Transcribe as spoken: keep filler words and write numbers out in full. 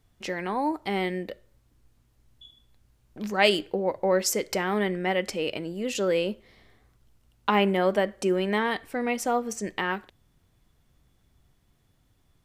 journal and write or, or sit down and meditate. And usually I know that doing that for myself is an act